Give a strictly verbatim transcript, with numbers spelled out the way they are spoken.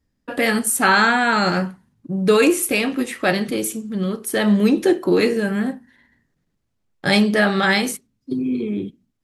Pensar dois tempos de quarenta e cinco minutos é muita coisa, né? Ainda mais que